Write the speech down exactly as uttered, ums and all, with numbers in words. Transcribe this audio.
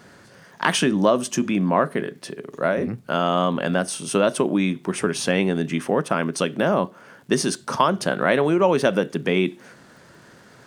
actually loves to be marketed to, right? Mm-hmm. Um, and that's so that's what we were sort of saying in the G four time. It's like, no, this is content, right? And we would always have that debate.